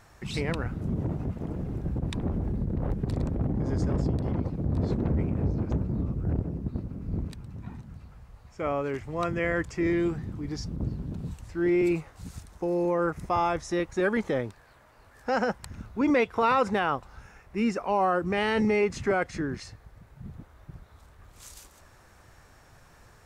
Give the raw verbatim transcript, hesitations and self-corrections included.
The camera. Is this L C D screen is just a bummer. So there's one there, two, we just three, four, five, six, everything. We make clouds now. These are man-made structures.